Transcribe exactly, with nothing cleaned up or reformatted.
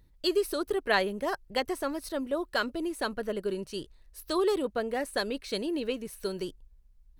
ఇది సూత్రప్రాయంగా గత సంవత్సరంలో కంపెనీ సంపదల గురించి స్థూలరూపంగా సమీక్షని నివేదిస్తుంది.